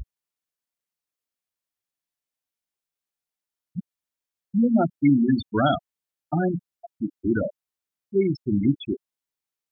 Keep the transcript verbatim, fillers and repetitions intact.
You must be Miz Brown. I'm Pluto. Pleased to meet you.